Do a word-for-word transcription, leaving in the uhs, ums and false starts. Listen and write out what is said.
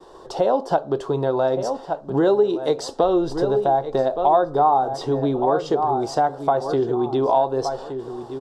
tail tucked between their legs, really exposed to the fact that our gods, who we worship, who we sacrifice to, who we do all this,